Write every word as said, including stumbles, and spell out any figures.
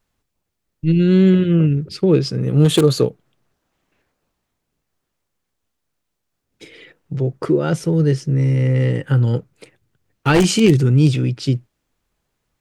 うーん、そうですね。面白そう。僕はそうですね。あの、アイシールドにじゅういちっ